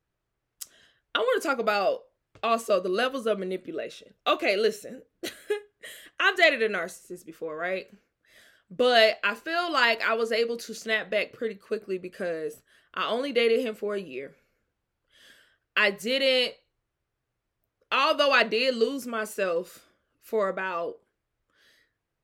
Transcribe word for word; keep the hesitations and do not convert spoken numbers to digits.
I want to talk about also the levels of manipulation. Okay, listen. I've dated a narcissist before, right? But I feel like I was able to snap back pretty quickly because I only dated him for a year. I didn't, although I did lose myself for about